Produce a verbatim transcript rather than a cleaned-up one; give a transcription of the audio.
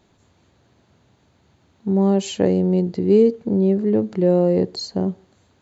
маша и медведь не влюбляются